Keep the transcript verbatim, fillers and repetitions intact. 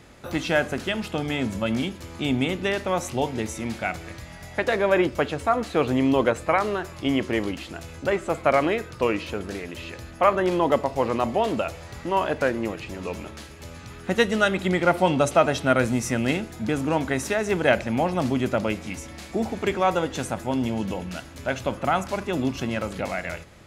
Отличается тем, что умеет звонить и имеет для этого слот для сим-карты. Хотя говорить по часам все же немного странно и непривычно. Да и со стороны то еще зрелище. Правда, немного похоже на Бонда, но это не очень удобно. Хотя динамики микрофона достаточно разнесены, без громкой связи вряд ли можно будет обойтись. К уху прикладывать часофон неудобно, так что в транспорте лучше не разговаривать.